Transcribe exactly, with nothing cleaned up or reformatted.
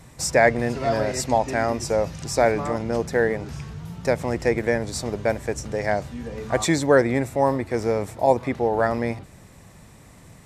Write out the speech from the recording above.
Stagnant in a small town, so decided to join the military and definitely take advantage of some of the benefits that they have. I choose to wear the uniform because of all the people around me.